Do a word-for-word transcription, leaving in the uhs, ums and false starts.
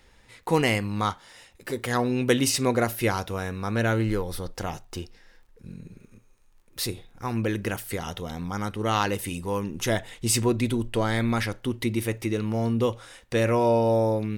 con Emma, che, che ha un bellissimo graffiato. Emma, meraviglioso a tratti. Sì, ha un bel graffiato Emma, naturale, figo, cioè gli si può di tutto a Emma, c'ha tutti i difetti del mondo, però